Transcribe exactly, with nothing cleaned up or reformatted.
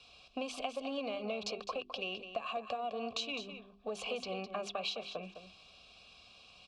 Miss Evelina noted quickly that her garden too was hidden as by chiffon.